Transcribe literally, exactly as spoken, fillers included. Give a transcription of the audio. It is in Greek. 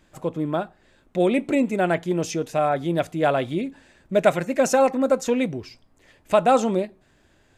τμήμα, πολύ πριν την ανακοίνωση ότι θα γίνει αυτή η αλλαγή, μεταφερθήκαν σε άλλα τμήματα της Ολύμπους. Φαντάζομαι